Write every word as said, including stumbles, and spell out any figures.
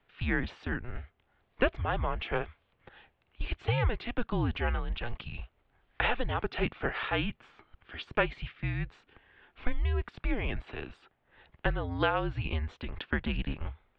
fear is certain. That's my mantra. You could say I'm a typical adrenaline junkie. I have an appetite for heights, for spicy foods, for new experiences, and a lousy instinct for dating.